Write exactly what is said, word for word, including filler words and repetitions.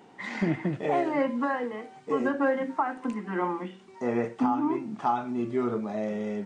Evet böyle. Bu da böyle farklı bir durummuş. Evet tahmin, tahmin ediyorum. Ee,